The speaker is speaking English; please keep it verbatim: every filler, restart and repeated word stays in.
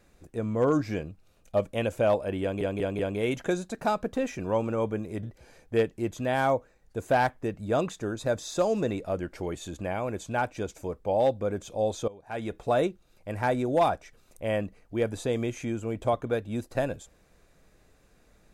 immersion of N F L at a young, young, young, young age, because it's a competition. Roman Oben, it, that it's now the fact that youngsters have so many other choices now, and it's not just football, but it's also how you play and how you watch. And we have the same issues when we talk about youth tennis.